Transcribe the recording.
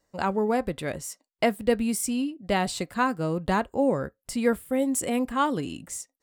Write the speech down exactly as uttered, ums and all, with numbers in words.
our web address, f w c dash chicago dot org, to your friends and colleagues.